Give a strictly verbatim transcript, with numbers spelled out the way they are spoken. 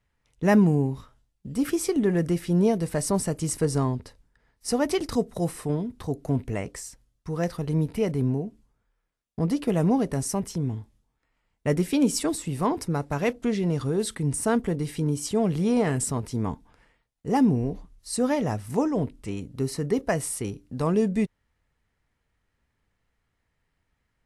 L'amour, difficile de le définir de façon satisfaisante. Serait-il trop profond, trop complexe, pour être limité à des mots? On dit que l'amour est un sentiment. La définition suivante m'apparaît plus généreuse qu'une simple définition liée à un sentiment. L'amour serait la volonté de se dépasser dans le but